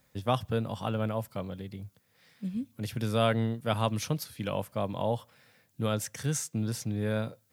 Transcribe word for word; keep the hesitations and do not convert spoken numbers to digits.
ich wach bin, auch alle meine Aufgaben erledigen. Mhm. Und ich würde sagen, wir haben schon zu viele Aufgaben auch. Nur als Christen wissen wir,